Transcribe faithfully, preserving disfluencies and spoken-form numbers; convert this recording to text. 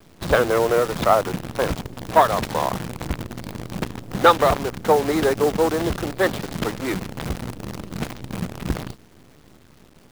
standing there on the other side of the fence, part of them are. A number of them have told me they're going to vote in the convention for you.